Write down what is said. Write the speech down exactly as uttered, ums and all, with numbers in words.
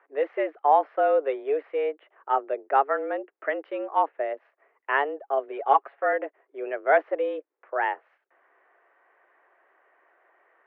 This is also the usage of the Government Printing Office and of the Oxford University Press.